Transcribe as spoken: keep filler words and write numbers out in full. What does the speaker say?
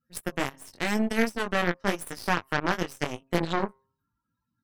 is the best, and there's no better place to shop for Mother's Day than Home